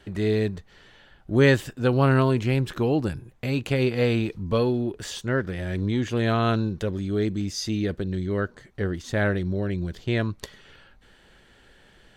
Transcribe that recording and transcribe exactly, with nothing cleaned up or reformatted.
did with the one and only James Golden, a k a. Bo Snerdley. I'm usually on W A B C up in New York every Saturday morning with him.